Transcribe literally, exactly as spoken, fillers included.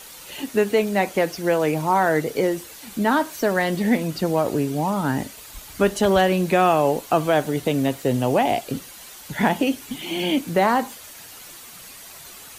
the thing that gets really hard is not surrendering to what we want, but to letting go of everything that's in the way, right? That's